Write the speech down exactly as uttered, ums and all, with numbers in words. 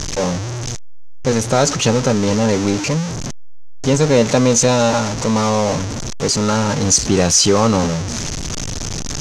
Pues estaba escuchando también a The Weeknd. Pienso que él también se ha tomado pues una inspiración o